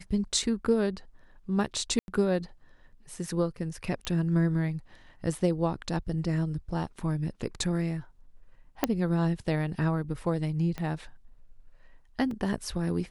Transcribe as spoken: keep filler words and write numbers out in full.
been too good, much too good," Missus Wilkins kept on murmuring as they walked up and down the platform at Victoria, having arrived there an hour before they need have. "And that's why we